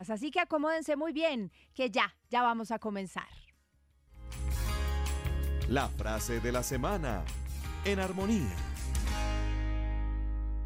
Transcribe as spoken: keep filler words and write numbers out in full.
Así que acomódense muy bien, que ya, ya vamos a comenzar. La frase de la semana, en armonía.